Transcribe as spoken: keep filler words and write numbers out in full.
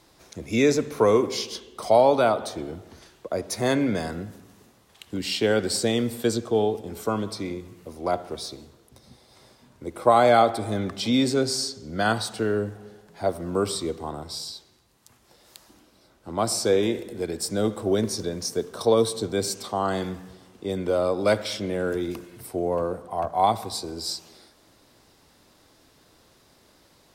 And he is approached, called out to, by ten men who share the same physical infirmity of leprosy. And they cry out to him, "Jesus, Master, have mercy upon us." I must say that it's no coincidence that close to this time in the lectionary for our offices,